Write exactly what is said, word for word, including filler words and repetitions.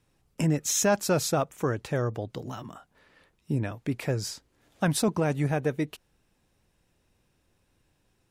And it sets us up for a terrible dilemma, you know, because I'm so glad you had that vacation.